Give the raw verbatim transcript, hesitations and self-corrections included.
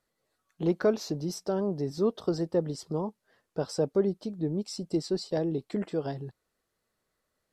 L'école se distingue des autres établissements par sa politique de mixité sociale et culturelle.